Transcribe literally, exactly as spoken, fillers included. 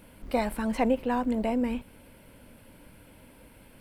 แกฟังฉันอีกรอบหนึ่งได้ไหม